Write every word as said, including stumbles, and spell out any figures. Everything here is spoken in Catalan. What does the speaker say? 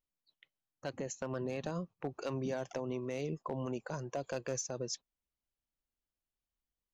D'aquesta manera, puc enviar-te un email comunicant-te que aquesta vesprada